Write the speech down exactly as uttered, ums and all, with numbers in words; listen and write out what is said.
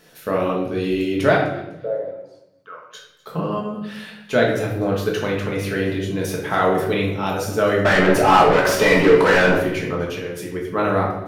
from the trap dot com. Dragons have launched the twenty twenty-three Indigenous at Power with winning artist Zoe Raymond's artwork Stand Your Ground, featuring on the jersey, with runner-up